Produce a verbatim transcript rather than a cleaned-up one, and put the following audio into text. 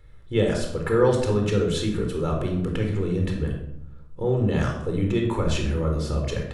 Yes, but girls tell each other secrets without being particularly intimate. Own now that you did question her on the subject.